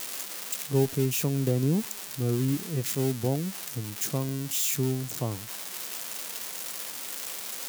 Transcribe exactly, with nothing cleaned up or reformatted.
Goh Pei Siong Daniel, Marie Ethel Bong, and Chuang Hsueh Fang.